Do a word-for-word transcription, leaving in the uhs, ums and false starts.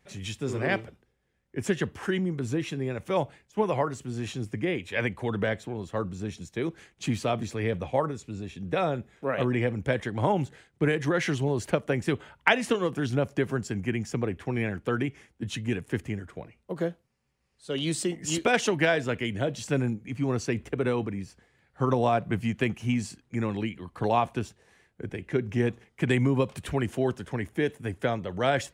It just doesn't mm-hmm. happen. It's such a premium position in the N F L. It's one of the hardest positions to gauge. I think quarterback's one of those hard positions too. Chiefs obviously have the hardest position done, right. already having Patrick Mahomes, but edge rusher is one of those tough things too. I just don't know if there's enough difference in getting somebody twenty-nine or thirty that you get at fifteen or twenty. Okay. So you see you, special guys like Aiden Hutchinson, and if you want to say Thibodeau, but he's hurt a lot. But if you think he's, you know, an elite, or Karlaftis that they could get, could they move up to twenty-fourth or twenty-fifth if they found the rush?